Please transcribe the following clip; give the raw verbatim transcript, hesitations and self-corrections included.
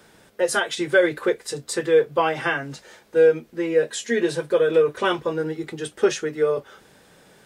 It's actually very quick to, to do it by hand. The, the extruders have got a little clamp on them that you can just push with your